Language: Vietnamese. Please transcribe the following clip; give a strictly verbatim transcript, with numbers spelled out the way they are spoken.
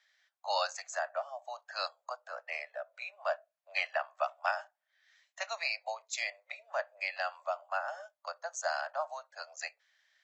của dịch giả đó vô thường có tựa đề là Bí mật nghề làm vàng mã. Thưa quý vị, bộ truyện Bí mật nghề làm vàng mã của tác giả Đó Vô Thường dịch